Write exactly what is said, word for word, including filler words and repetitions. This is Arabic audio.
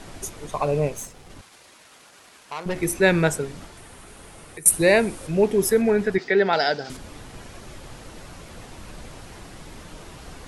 مش على ناس. عندك اسلام مثلا، اسلام موت وسم ان انت تتكلم على ادهم.